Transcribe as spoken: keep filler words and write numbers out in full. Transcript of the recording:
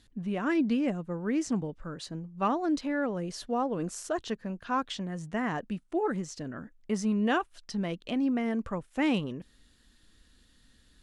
The idea of a reasonable person voluntarily swallowing such a concoction as that before his dinner is enough to make any man profane.